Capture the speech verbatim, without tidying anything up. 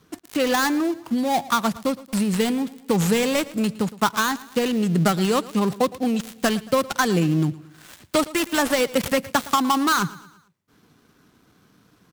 שלנו כמו ארצות סביבנו סובלת מתופעה של מדבריות שהולכות ומשתלטות עלינו. תוסיף לזה את אפקט החממה.